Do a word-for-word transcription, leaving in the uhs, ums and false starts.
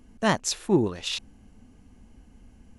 That's foolish.